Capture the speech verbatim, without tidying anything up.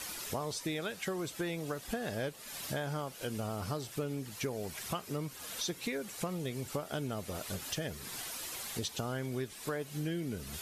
Whilst the Electra was being repaired, Earhart and her husband, George Putnam, secured funding for another attempt, this time with Fred Noonan,